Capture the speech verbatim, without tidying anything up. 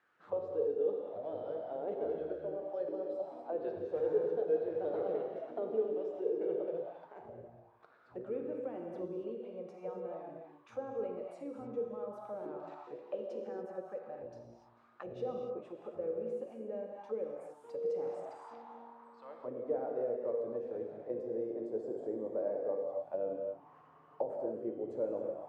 Crossed it though. Alright, alright. Did you become a Playboy star? I just decided. Did you? I'm not busted though. A group of friends will be leaping into the unknown, travelling at two hundred miles per hour with eighty pounds of equipment. A jump which will put their recently learned drills to the test. When you get out of the aircraft initially into the into the slipstream of the aircraft, um, often people turn on